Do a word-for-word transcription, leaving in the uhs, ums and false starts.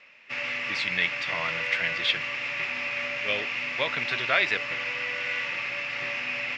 this unique time of transition. Well, welcome to today's episode.